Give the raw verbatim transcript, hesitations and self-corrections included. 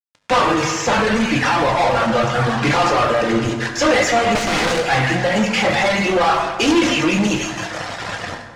what will suddenly become an odd number because of the unit. So that's why this number I didn't can hand you up if you need.